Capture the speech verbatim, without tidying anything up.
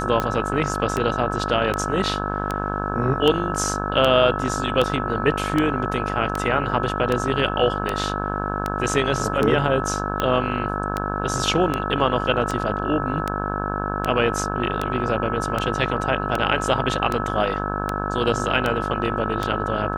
drauf, was als nächstes passiert. Das hatte ich da jetzt nicht. Mhm. Und äh, dieses übertriebene Mitfühlen mit den Charakteren habe ich bei der Serie auch nicht. Deswegen ist es okay. bei mir halt, ähm, es ist schon immer noch relativ weit oben. Aber jetzt, wie, wie gesagt, bei mir zum Beispiel Attack on Titan, bei der eins, da habe ich alle drei. So, das ist einer von denen, bei denen ich alle drei habe.